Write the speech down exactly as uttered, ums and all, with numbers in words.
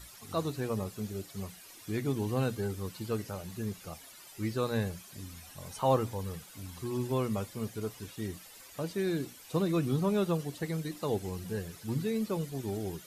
아까도 제가 말씀드렸지만 외교 노선에 대해서 지적이 잘 안 되니까 의전에 음. 어, 사활을 거는 음. 그걸 말씀을 드렸듯이 사실 저는 이건 윤석열 정부 책임도 있다고 보는데 문재인 정부도